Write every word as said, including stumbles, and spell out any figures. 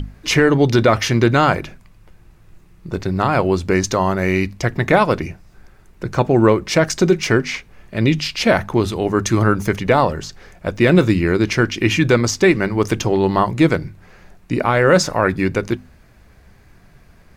charitable deduction denied. The denial was based on a technicality. The couple wrote checks to the church, and each check was over two hundred fifty dollars. At the end of the year, the church issued them a statement with the total amount given. The I R S argued that the